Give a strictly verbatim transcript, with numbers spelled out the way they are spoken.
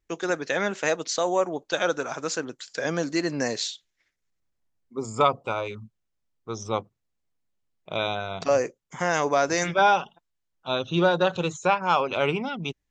شو كده بيتعمل، فهي بتصور وبتعرض الاحداث اللي بتتعمل دي للناس. بالظبط، ايوه، بالظبط. آه طيب ها في وبعدين؟ بقى آه في بقى داخل الساحة او الارينا